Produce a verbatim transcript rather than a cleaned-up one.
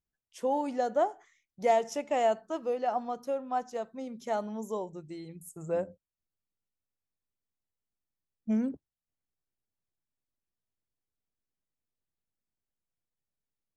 Çoğuyla da gerçek hayatta böyle amatör maç yapma imkanımız oldu diyeyim size. Hı?